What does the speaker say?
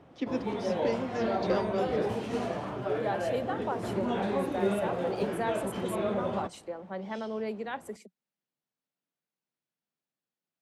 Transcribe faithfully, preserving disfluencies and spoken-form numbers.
Kibrit kutusu peyniri deneyeceğim ben. Ya şeyden başlayalım istersen. Hani egzersiz kısmından başlayalım. Hani hemen oraya girersek şimdi